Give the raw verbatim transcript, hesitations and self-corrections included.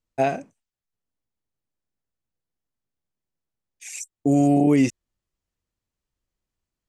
Ah, uy,